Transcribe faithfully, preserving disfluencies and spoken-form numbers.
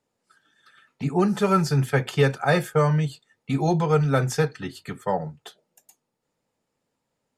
Die unteren sind verkehrt eiförmig, die oberen lanzettlich geformt.